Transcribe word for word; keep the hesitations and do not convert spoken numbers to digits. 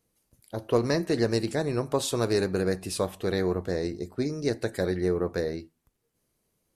Attualmente gli americani non possono avere brevetti software europei e quindi attaccare gli europei.